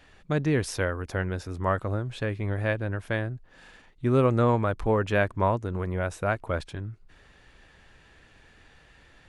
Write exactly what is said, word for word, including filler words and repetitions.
"My dear sir," returned Missus Markleham, shaking her head and her fan, "you little know my poor Jack Maldon when you ask that question."